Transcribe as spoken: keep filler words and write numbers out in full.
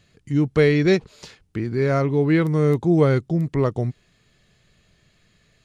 U P y D pide al gobierno de Cuba que cumpla con